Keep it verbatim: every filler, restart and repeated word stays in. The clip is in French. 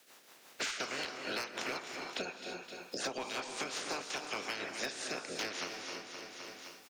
Sur la clope zéro neuf cent quatre-vingt-dix Liaison.